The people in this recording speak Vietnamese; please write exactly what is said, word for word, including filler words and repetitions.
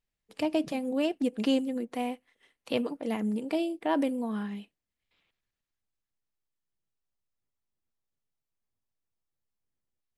các cái trang web dịch game cho người ta, thì em vẫn phải làm những cái cái đó bên ngoài.